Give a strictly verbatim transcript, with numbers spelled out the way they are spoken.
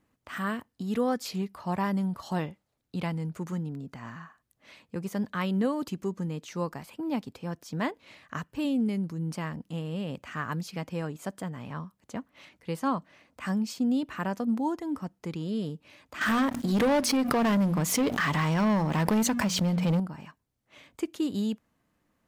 다 이루어질 거라는 걸 이라는 부분입니다. 여기선 I know 뒷부분에 주어가 생략이 되었지만 앞에 있는 문장에 다 암시가 되어 있었잖아요. 그죠? 그래서 당신이 바라던 모든 것들이 다 이루어질 거라는 것을 알아요 라고 해석하시면 되는 거예요. 특히 이